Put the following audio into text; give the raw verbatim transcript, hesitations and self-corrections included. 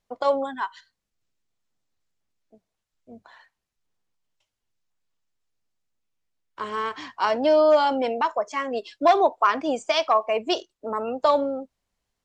tung lên hả? À, à như miền Bắc của Trang thì mỗi một quán thì sẽ có cái vị mắm tôm